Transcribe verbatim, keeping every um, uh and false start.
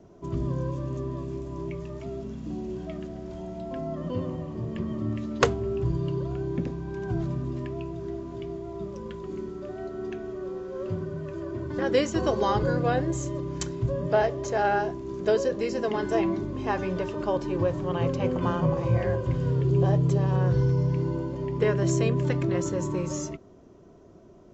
Now these are the longer ones, but uh, those are, these are the ones I'm having difficulty with when I take them out of my hair. But uh, they're the same thickness as these